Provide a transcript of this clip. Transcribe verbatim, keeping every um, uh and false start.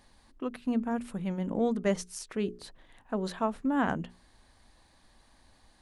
looking about for him in all the best streets. I was half mad.